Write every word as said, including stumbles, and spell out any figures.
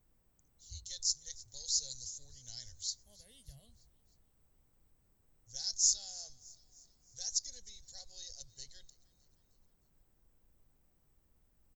He gets Nick Bosa and the forty-niners. Oh, there you go. That's um, that's going to be probably a bigger